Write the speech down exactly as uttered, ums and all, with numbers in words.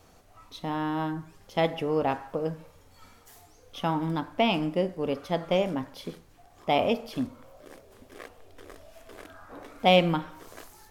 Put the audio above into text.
자, 자주 rapper trong na peng gure chade machi te chin tema